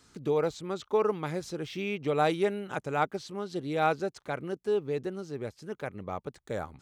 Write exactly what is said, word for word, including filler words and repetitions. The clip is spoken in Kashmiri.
یتھ دورس منٛز کوٚر مہس رشی جولائی ین اتھ علاقس منٛز ریاضت کرنہٕ تہٕ ویدن ہٕنٛز وٮ۪ژھٕ کرنہٕ باپتھ قیام۔